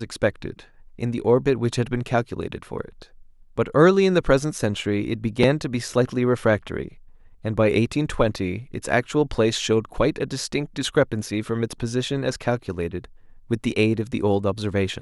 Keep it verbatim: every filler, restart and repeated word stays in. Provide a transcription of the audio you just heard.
expected, in the orbit which had been calculated for it. But early in the present century it began to be slightly refractory, and by eighteen twenty its actual place showed quite a distinct discrepancy from its position as calculated with the aid of the old observations.